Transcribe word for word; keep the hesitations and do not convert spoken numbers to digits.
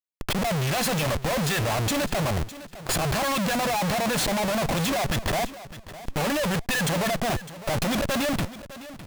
ନିରାଶାଜନକ ଯେ ରାଜନେତାମାନେ ସାଧାରଣ ଜ୍ଞାନର ଆଧାରରେ ସମାଧାନ ଖୋଜିବା ଅପେକ୍ଷା ଦଳୀୟ ଭିତ୍ତିରେ ଝଗଡ଼ାକୁ ପ୍ରାଥମିକତା ଦିଅନ୍ତି।